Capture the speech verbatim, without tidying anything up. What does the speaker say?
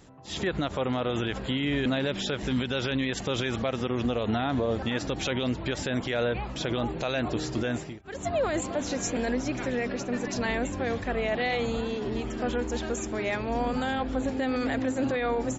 Świetna forma rozrywki. Najlepsze w tym wydarzeniu jest to, że jest bardzo różnorodna, bo nie jest to przegląd piosenki, ale przegląd talentów studenckich. Bardzo miło jest patrzeć na ludzi, którzy jakoś tam zaczynają swoją karierę i, i tworzą coś po swojemu. No, poza tym prezentują